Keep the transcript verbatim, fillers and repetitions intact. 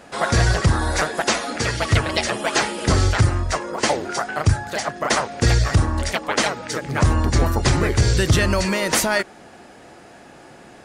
The gentleman type.